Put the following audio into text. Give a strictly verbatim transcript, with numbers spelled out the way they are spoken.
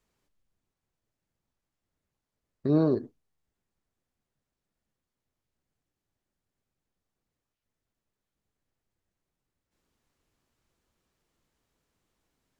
امم.